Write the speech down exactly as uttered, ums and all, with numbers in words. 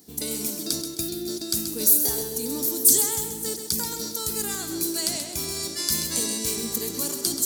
Quest'attimo fuggente è tanto grande, e mentre guardo